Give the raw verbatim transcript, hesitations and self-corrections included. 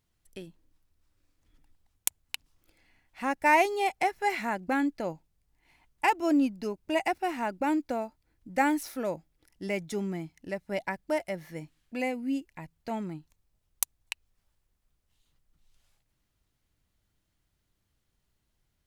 E. Hakae nye eƒe ha gbãtɔ. Ebony do kple eƒe ha gbãtɔ Dance Floor le dzo me le ƒe akpe eve kple wuiatɔ̃ me.